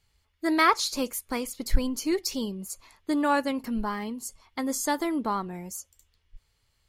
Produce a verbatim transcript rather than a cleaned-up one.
The match takes place between two teams, the Northern Combines and the Southern Bombers.